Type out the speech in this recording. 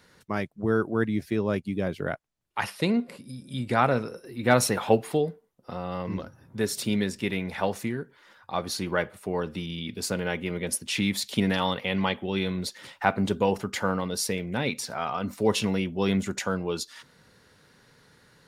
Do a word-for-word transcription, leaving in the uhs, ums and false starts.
Mike, where where do you feel like you guys are at? I think you gotta you gotta say hopeful. Um, mm. This team is getting healthier. Obviously, right before the, the Sunday night game against the Chiefs, Keenan Allen and Mike Williams happened to both return on the same night. Uh, unfortunately, Williams' return was